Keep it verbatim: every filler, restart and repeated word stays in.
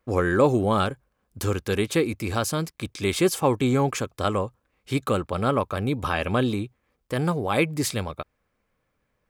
व्हडलो हुंवार धर्तरेच्या इतिहासांत कितलेशेच फावटीं येवंक शकतालो ही कल्पना लोकांनी भायर मारली तेन्ना वायट दिसलें म्हाका.